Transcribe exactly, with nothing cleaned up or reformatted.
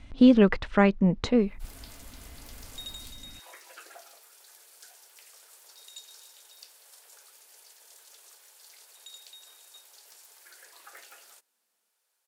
He looked frightened too.